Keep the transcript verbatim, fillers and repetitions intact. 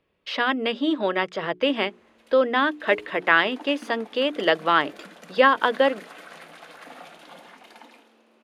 शान नहीं होना चाहते हैं तो नाक खटखटाएं के संकेत लगवाएं या अगर